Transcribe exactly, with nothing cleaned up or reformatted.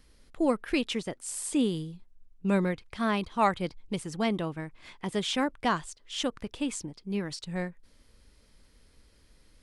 "Poor creatures at sea," murmured kind-hearted Missus Wendover, as a sharp gust shook the casement nearest to her.